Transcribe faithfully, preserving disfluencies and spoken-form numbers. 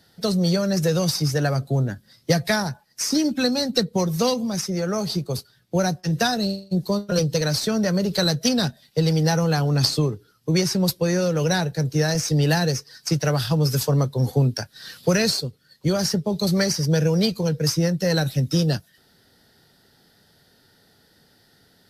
millones de dosis de la vacuna. Y acá, simplemente por dogmas ideológicos, por atentar en contra de la integración de América Latina, eliminaron la UNASUR. Hubiésemos podido lograr cantidades similares si trabajamos de forma conjunta. Por eso, yo hace pocos meses me reuní con el presidente de la Argentina,